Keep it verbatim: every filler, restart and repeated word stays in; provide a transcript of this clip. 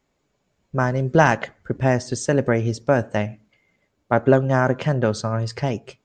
Man in black prepares to celebrate his birthday by blowing out the candles on his cake.